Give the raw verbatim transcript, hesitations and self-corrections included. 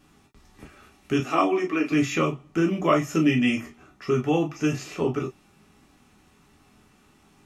Bydd hawl i bleidleisio bum gwaith yn unig trwy bob ddull o bil...